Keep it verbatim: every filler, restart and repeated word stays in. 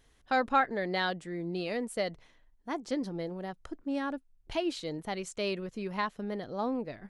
Her partner now drew near and said, "That gentleman would have put me out of patience had he stayed with you half a minute longer."